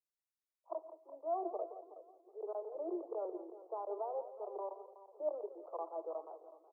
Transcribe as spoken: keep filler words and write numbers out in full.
پشیمان باشید، زیرا نمی‌دانید سرور شما چه روزی خواهد آمد.